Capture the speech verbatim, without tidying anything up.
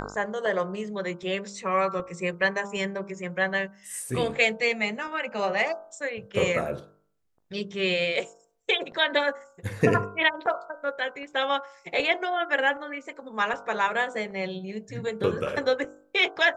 abusando de lo mismo de James Charles, lo que siempre anda haciendo, que siempre anda con Sí, gente menor y como de eso, y que, total. y que y cuando estaba mirando, cuando Tati estaba, ella no, en verdad no dice como malas palabras en el YouTube, entonces Total. cuando, cuando